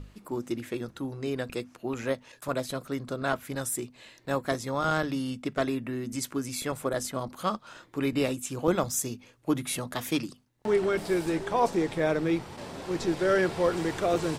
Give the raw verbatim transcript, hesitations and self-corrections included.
Côté il fait une tournée dans quelques projets Fondation Clinton a financé. Dans l'occasion, il était parlé de dispositions Fondation emprunt pour aider Haïti relancer production café. We went to the Coffee Academy, which is very important because in